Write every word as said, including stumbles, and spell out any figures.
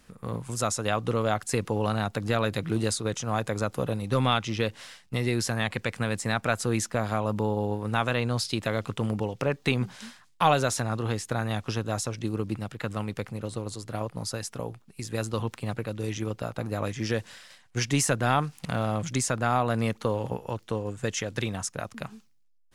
v zásade outdoorové akcie povolené a tak ďalej, tak ľudia sú väčšinou aj tak zatvorení doma, čiže nedejú sa nejaké pekné veci na pracoviskách alebo na verejnosti, tak ako tomu bolo predtým. Ale zase na druhej strane, akože dá sa vždy urobiť napríklad veľmi pekný rozhovor so zdravotnou sestrou, ísť viac do hĺbky napríklad do jej života a tak ďalej. Čiže vždy sa dá, vždy sa dá, len je to o to väčšia drina skrátka.